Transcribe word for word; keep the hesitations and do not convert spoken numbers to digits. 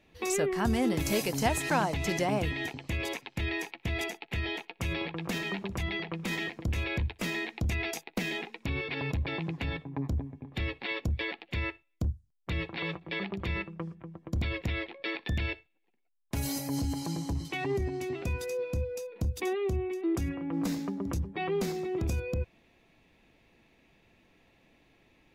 So come in and take a test drive today.